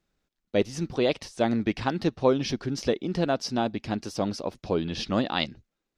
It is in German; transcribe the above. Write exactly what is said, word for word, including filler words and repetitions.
Bei diesem Projekt sangen bekannte polnische Künstler international bekannte Songs auf Polnisch neu ein.